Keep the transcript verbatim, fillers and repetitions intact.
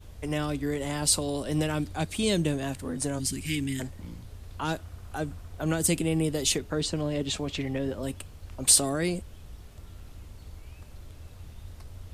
and now you're an asshole. And then I'm, I P M'd him afterwards, and I was like, hey, man, I, I, I'm not taking any of that shit personally. I just want you to know that, like, I'm sorry.